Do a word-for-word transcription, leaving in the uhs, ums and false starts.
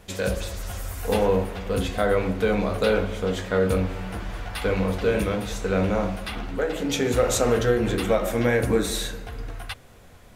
steps, or do I just carry on doing what I do? So I just carried on doing what I was doing, man, still am now. When you can choose like summer dreams, it was like, for me it was